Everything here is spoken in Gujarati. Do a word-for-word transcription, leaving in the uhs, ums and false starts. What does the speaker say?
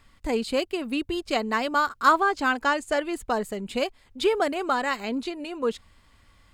થઈ છે કે વીપી ચેન્નાઈમાં આવા જાણકાર સર્વિસ પર્સન છે, જે મને મારા એન્જિનની મુશ્